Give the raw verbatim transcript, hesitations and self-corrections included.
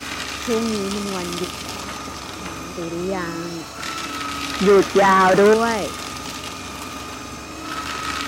ช่วงนี้มันวันหยุดรู้หรือยังหยุดยาวด้วย